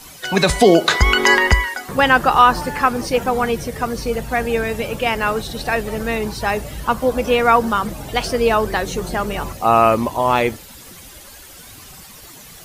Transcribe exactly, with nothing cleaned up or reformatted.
with a fork. When I got asked to come and see if I wanted to come and see the premiere of it again, I was just over the moon. So I brought my dear old mum. Less of the old though, she'll tell me off. Um, I've